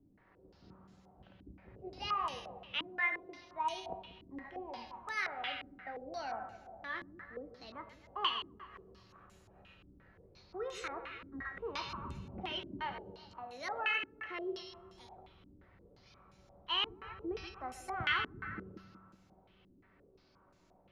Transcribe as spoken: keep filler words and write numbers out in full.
Today, I want to say again why the word starts with letter S. We have uppercase A and lowercase a. S makes the sound